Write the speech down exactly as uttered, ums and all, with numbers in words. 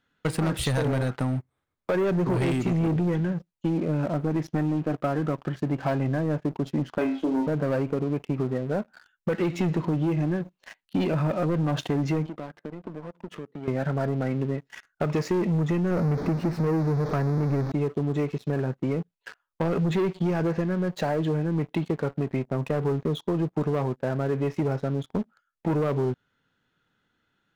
से मैं शहर में रहता हूँ। पर यार देखो एक चीज ये भी है ना कि अगर स्मेल नहीं कर पा रहे डॉक्टर से दिखा लेना, या फिर कुछ इसका इशू होगा दवाई करोगे ठीक हो जाएगा। बट एक चीज देखो ये है ना कि अगर नॉस्टैल्जिया की बात करें तो बहुत कुछ होती है यार हमारे माइंड में। अब जैसे मुझे ना मिट्टी की स्मेल जो है पानी में गिरती है तो मुझे एक स्मेल आती है, और मुझे एक ये आदत है ना, मैं चाय जो है ना मिट्टी के कप में पीता हूँ। क्या बोलते हैं उसको, जो पुरवा होता है, हमारे देसी भाषा में उसको पुरवा बोलते हैं।